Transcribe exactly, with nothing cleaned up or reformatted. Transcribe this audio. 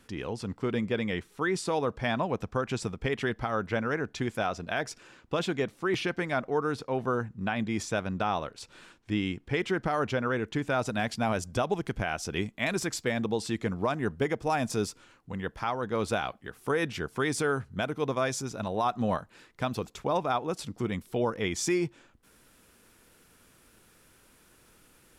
deals, including getting a free solar panel with the purchase of the Patriot Power Generator two thousand X. Plus, you'll get free shipping on orders over ninety-seven dollars. The Patriot Power Generator two thousand X now has double the capacity and is expandable so you can run your big appliances when your power goes out. Your fridge, your freezer, medical devices, and a lot more. Comes with twelve outlets, including four A C,